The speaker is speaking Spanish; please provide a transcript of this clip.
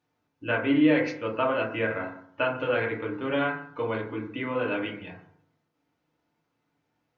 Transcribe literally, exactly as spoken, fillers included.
La vilia explotaba la tierra, tanto la agricultura como el cultivo de la viña.